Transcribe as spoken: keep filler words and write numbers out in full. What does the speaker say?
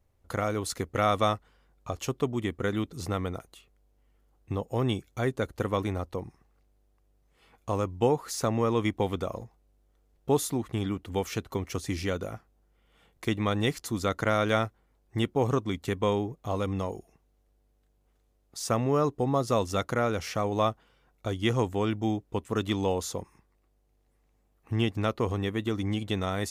kráľovské práva a čo to bude pre ľud znamenať. No oni aj tak trvali na tom. Ale Boh Samuelovi povedal: Posluchni ľud vo všetkom, čo si žiada. Keď ma nechcú za kráľa, nepohrdli tebou, ale mnou. Samuel pomazal za kráľa Šaula a jeho voľbu potvrdil lósom. Hneď na toho nevedeli nikde nájsť